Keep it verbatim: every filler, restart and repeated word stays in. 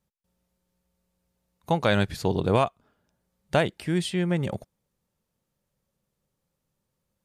今回のエピソードではだいきゅう週目に行